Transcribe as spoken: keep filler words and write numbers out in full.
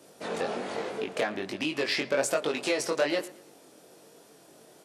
Il cambio di leadership era stato richiesto dagli